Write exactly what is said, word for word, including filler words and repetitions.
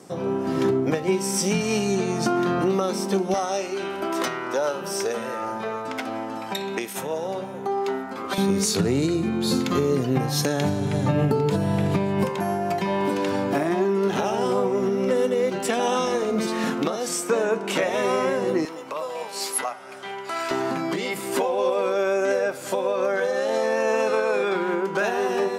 Many seas must a white dove sail before she sleeps in the sand. And how many times must the cannonballs fly before they're forever banned?